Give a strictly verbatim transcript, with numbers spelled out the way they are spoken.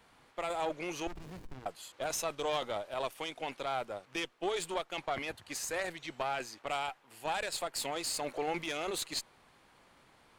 para alguns outros estados. Essa droga, ela foi encontrada depois do acampamento que serve de base para várias facções, são colombianos que